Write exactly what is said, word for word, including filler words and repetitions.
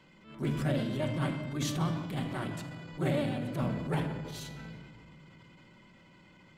We pray at night, we stalk at night. We're the rats.